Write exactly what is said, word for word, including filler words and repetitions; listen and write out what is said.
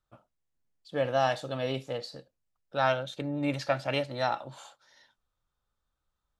Es verdad eso que me dices. Claro, es que ni descansarías ni nada. Uf.